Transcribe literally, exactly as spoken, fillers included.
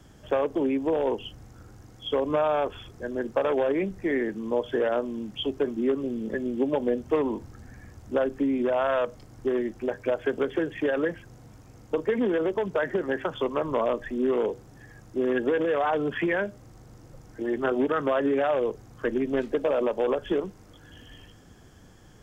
sábado tuvimos zonas en el Paraguay en que no se han suspendido en, en ningún momento la actividad de las clases presenciales, porque el nivel de contagio en esas zonas no ha sido de relevancia, en algunas no ha llegado felizmente para la población,